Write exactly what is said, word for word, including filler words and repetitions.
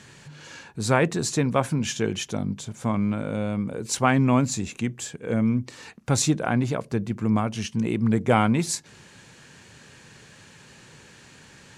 Seit es den Waffenstillstand von ähm, zweiundneunzig gibt, ähm, passiert eigentlich auf der diplomatischen Ebene gar nichts.